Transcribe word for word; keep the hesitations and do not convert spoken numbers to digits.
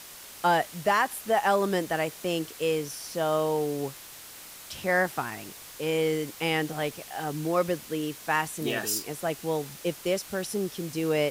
Uh, that's the element that I think is so terrifying is, and like uh, morbidly fascinating. Yes. It's like, well, if this person can do it,